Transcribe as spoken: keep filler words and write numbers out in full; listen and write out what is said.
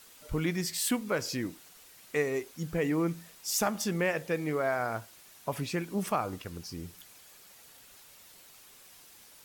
politisk subversiv øh, i perioden, samtidig med, at den jo er officielt ufarlig, kan man sige.